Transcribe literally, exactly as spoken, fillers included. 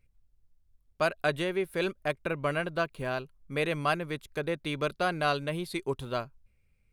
ਪਰ ਅਜੇ ਵੀ film actor ਬਣਨ ਦਾ ਖਿਆਲ ਮੇਰੇ ਮਨ ਵਿਚ ਕਦੇ ਤੀਬਰਤਾ ਨਾਲ ਨਹੀਂ ਸੀ ਉੱਠਦਾ.